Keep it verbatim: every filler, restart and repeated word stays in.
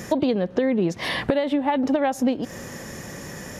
will be in the thirties. But as you head into the rest of the